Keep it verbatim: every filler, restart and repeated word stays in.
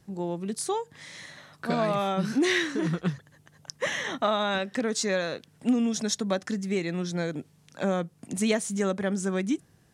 голову в лицо. Короче, ну нужно, чтобы открыть двери, нужно... Я сидела прям за водителем.